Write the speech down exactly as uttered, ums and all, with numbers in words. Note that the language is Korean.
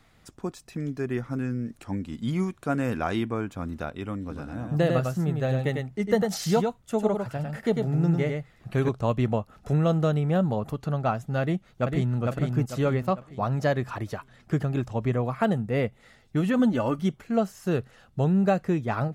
스포츠 팀들이 하는 경기, 이웃 간의 라이벌전이다 이런 거잖아요. 네, 네 맞습니다. 그러니까 일단, 일단 지역적으로 가장 크게 묶는 게 결국 더비, 뭐 북런던이면 뭐 토트넘과 아스날이 옆에 있는 것처럼 그 지역에서 왕자를 가리자. 그 경기를 더비라고 하는데 요즘은 여기 플러스 뭔가 그 양